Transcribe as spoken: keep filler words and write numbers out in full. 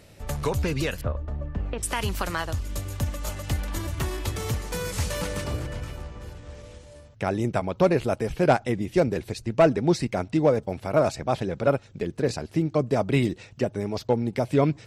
COPE Bierzo. Estar informado. Calienta Motores, la tercera edición del Festival de Música Antigua de Ponferrada, se va a celebrar del tres al cinco de abril. Ya tenemos comunicación